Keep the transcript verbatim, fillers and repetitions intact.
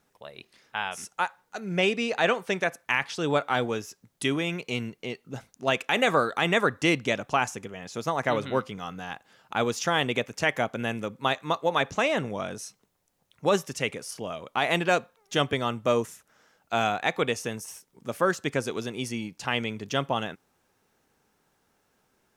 Um, I, maybe I don't think that's actually what I was doing in it. Like I never, I never did get a plastic advantage. So it's not like I was mm-hmm. working on that. I was trying to get the tech up, and then the my, my what my plan was was to take it slow. I ended up jumping on both uh, equidistance. The first because it was an easy timing to jump on it.